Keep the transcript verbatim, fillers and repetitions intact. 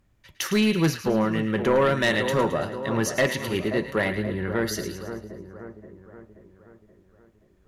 Tweed was born in Medora, Manitoba, and was educated at Brandon University.